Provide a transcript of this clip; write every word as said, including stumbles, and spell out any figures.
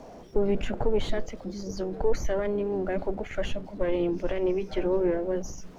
ubica uko bishatse kugeza ubwo usaba n'inkunga yo kugufasha kubarimbura ntibigire uwo bibabaza